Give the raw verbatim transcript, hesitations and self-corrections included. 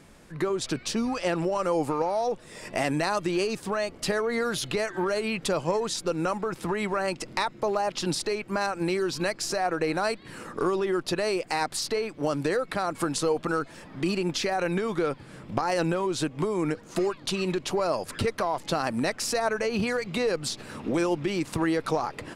Goes to two and one overall, and now the eighth ranked Terriers get ready to host the number three ranked Appalachian State Mountaineers next Saturday night. Earlier today, App State won their conference opener, beating Chattanooga by a nose at Boone, fourteen to twelve. Kickoff time next Saturday here at Gibbs will be three o'clock.